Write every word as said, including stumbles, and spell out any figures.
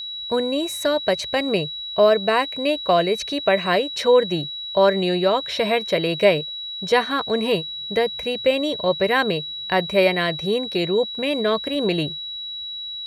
उन्नीस सौ पचपन में, ऑरबैक ने कॉलेज की पढ़ाई छोड़ दी और न्यूयॉर्क शहर चले गए, जहाँ उन्हें द थ्रीपेनी ओपेरा में अध्ययनाधीन के रूप में नौकरी मिली।